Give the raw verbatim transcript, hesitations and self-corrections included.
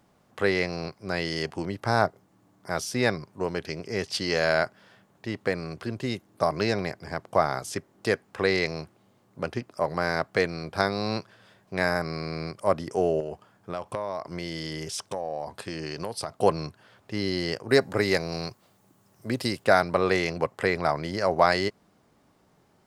เพลงในภูมิภาคอาเซียนรวมไปถึงเอเชียที่เป็นพื้นที่ต่อเนื่องเนี่ยนะครับกว่าสิบเจ็ดเพลงบันทึกออกมาเป็นทั้งงานออดิโอแล้วก็มีสกอร์คือโน้ตสากลที่เรียบเรียงวิธีการบรรเลงบทเพลงเหล่านี้เอาไว้